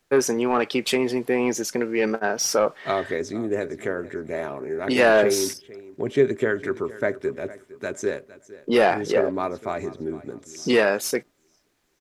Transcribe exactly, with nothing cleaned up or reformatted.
and you want to keep changing things, it's going to be a mess. So okay, so you need to have the character down. You're not going yes. to change. Once you have the character perfected, that's that's it. Yeah, You're just yeah. going to modify his movements. Yes.